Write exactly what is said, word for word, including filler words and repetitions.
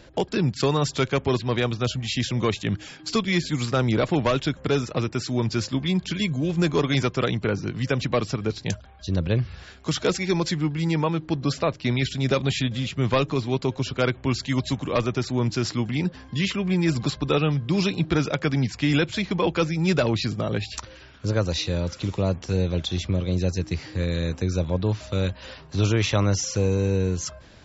O tym, co nas czeka, porozmawiamy z naszym dzisiejszym gościem. W studiu jest już z nami Rafał Walczyk, prezes A Z S U M C S Lublin, czyli głównego organizatora imprezy. Witam Cię bardzo serdecznie. Dzień dobry. Koszykarskich emocji w Lublinie mamy pod dostatkiem. Jeszcze niedawno śledziliśmy walkę o złoto koszykarek polskiego cukru A Z S U M C S Lublin. Dziś Lublin jest gospodarzem dużej imprezy akademickiej. Lepszej chyba okazji nie dało się znaleźć. Zgadza się. Od kilku lat walczyliśmy o organizację tych, tych zawodów. Złożyły się one z, z